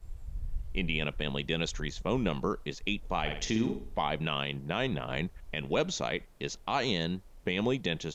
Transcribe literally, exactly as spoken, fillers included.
Indiana Family Dentistry's phone number is eight five two, five nine nine nine and website is I N family dentist